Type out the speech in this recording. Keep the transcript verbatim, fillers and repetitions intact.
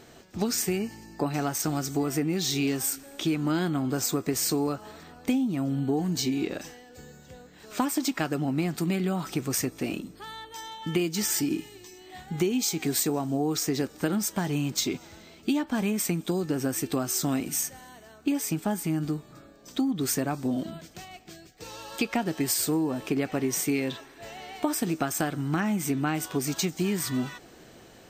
Você, com relação às boas energias que emanam da sua pessoa, tenha um bom dia. Faça de cada momento o melhor que você tem. Dê de si. Deixe que o seu amor seja transparente e apareça em todas as situações. E assim fazendo, tudo será bom. Que cada pessoa que lhe aparecer possa lhe passar mais e mais positivismo.